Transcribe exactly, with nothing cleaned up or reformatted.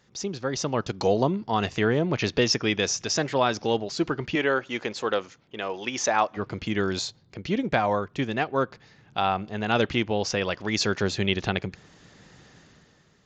Seems very similar to Golem on Ethereum, which is basically this decentralized global supercomputer. You can sort of, you know, lease out your computer's computing power to the network, um, and then other people, say like researchers who need a ton of computers,